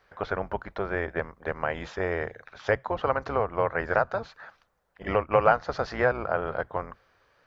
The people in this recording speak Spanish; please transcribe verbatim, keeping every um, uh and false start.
cocer un poquito de, de, de maíz eh, seco, solamente lo, lo rehidratas y lo, lo lanzas así al, al- al- con,